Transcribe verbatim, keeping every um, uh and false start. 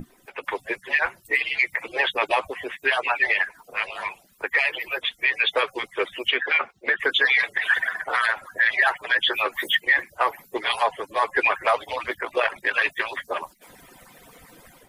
Эта позиция и към днешна дата се стоя на нея. Така или иначе, тези неща, които се случиха, мисля, че е ясно вече на всички. Аз тогава с вас имах разговор и казах, дирайте устава.